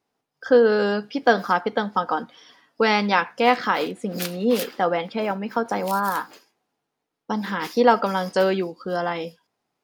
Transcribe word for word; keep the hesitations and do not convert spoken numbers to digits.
คือพี่เติงคะ พี่เติงฟังก่อน แวนอยากแก้ไขสิ่งนี้ แต่แวนแค่ยังไม่เข้าใจว่า ปัญหาที่เรากำลังเจออยู่คืออะไร